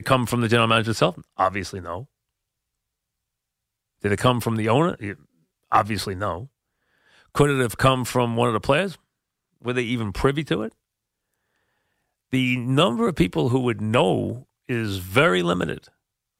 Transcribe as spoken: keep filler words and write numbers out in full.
come from the general manager itself? Obviously, no. Did it come from the owner? Obviously, no. Could it have come from one of the players? Were they even privy to it? The number of people who would know is very limited.